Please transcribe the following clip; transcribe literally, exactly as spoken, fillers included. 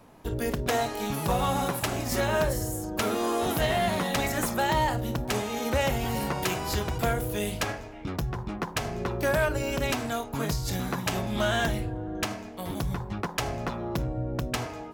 A bit back and forth, we just grooving, we just vibing, baby. Picture perfect, girl, it ain't no question, you're mine.